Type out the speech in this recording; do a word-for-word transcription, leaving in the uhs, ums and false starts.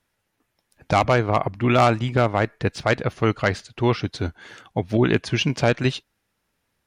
Dabei war Abdullah ligaweit der zweiterfolgreichste Torschütze, obwohl er zwischenzeitlich